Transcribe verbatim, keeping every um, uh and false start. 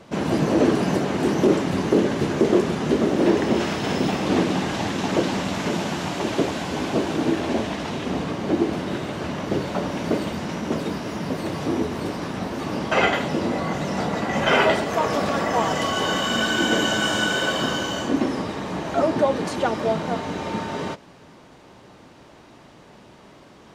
Oh god, it's a jump walker.